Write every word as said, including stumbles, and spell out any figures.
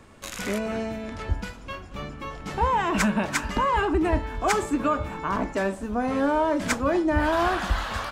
네. 아, 아, benar. Oh, sugoi. Ah, jangan sembahyang. Sugoi na.